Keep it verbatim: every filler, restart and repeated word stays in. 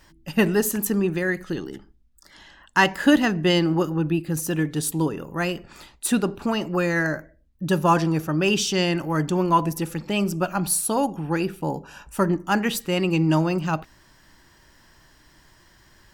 And listen to me very clearly. I could have been what would be considered disloyal, right? To the point where divulging information or doing all these different things. But I'm so grateful for understanding and knowing how